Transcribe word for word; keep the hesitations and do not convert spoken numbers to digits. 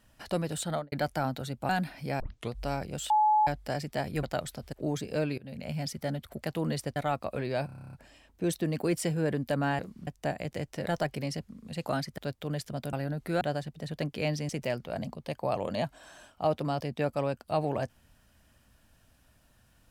Toimitus sanoi, että dataa on tosi paljon ja tuota, jos käyttää sitä taustaa, että uusi öljy, niin eihän sitä nyt kuka tunnisteta raakaöljyä pysty niin kuin itse hyödyntämään, että et, et datakin, niin se sekoaan sitä, että tunnistamaton paljon nykyään. Data se pitäisi jotenkin ensin siteltyä niin kuin tekoälyn ja automaatiotyökalujen avulla.